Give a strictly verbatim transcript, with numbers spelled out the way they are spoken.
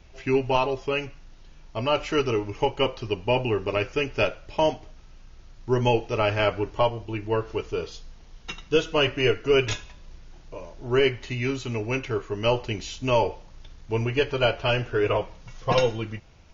fuel bottle thing. I'm not sure that it would hook up to the bubbler, but I think that pump remote that I have would probably work with this. This might be a good uh, rig to use in the winter for melting snow. When we get to that time period, I'll probably be